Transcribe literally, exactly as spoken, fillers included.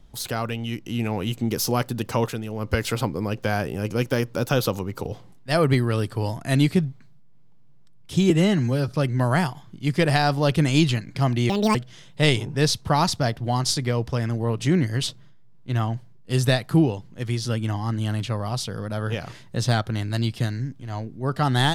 scouting, you you know, you can get selected to coach in the Olympics or something like that. You know, like like that, that type of stuff would be cool. That would be really cool. And you could key it in with like morale. You could have like an agent come to you like, hey, this prospect wants to go play in the World Juniors. You know, is that cool if he's like, you know, on the N H L roster or whatever yeah. is happening? Then you can, you know, work on that.